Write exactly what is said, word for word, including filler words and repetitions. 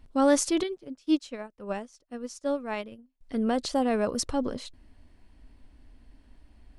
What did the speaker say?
While a student and teacher at the West, I was still writing, and much that I wrote was published.